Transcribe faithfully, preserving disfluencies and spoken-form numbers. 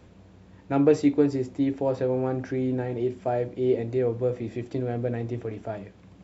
number sequence is T four seven one three nine eight five A and date of birth is fifteen November nineteen forty five